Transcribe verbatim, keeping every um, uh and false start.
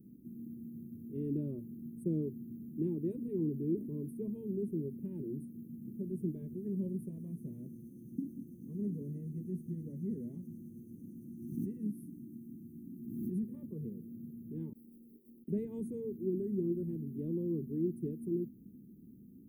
And uh, so now the other thing I want to do, while I'm still holding this one with patterns, put this one back. We're going to hold them side by side. I'm going to go ahead and get this dude right here out. This is a copperhead. Now, they also, when they're younger, have the yellow or green tips on their